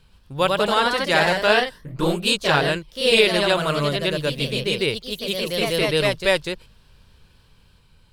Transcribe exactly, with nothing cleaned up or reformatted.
वर्तमान च जैदातर डोंगी चालन खेढ जां मनोरंजन गतिविधि दे इक हिस्से दे रूपै च